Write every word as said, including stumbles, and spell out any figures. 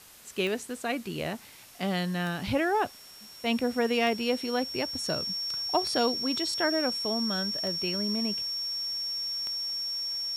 gave us this idea, and uh, hit her up. Thank her for the idea if you like the episode. Also, we just started a full month of daily mini